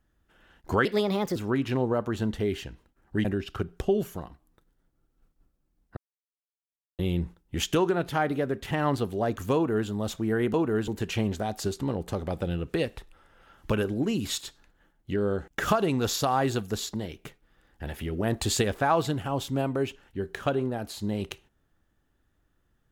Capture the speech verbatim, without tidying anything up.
Greatly enhances regional representation. Readers could pull from. I mean, you're still going to tie together towns of like voters unless we are able voters to change that system, and we'll talk about that in a bit. But at least you're cutting the size of the snake. And if you went to, say, a thousand House members, you're cutting that snake